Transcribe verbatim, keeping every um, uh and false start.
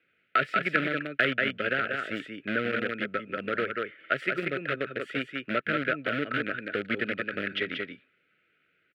ꯑꯁꯤꯒꯤꯗꯃꯛ ꯑꯩꯒꯤ ꯚꯔꯥ ꯑꯁꯤ ꯅꯉꯣꯟꯗ ꯄꯤꯕ ꯉꯝꯃꯔꯣꯏ꯫ ꯑꯁꯤꯒꯨꯝꯕ ꯊꯕꯛ ꯑꯁꯤ ꯃꯊꯪꯗ ꯑꯃꯨꯛ ꯍꯟꯅ ꯇꯧꯕꯤꯗꯅꯕ ꯈꯪꯍꯟꯖꯔꯤ꯫